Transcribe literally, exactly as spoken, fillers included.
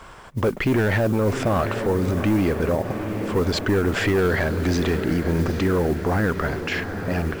But Peter had no thought for the beauty of it all, for the spirit of fear had visited even the dear old briar branch, and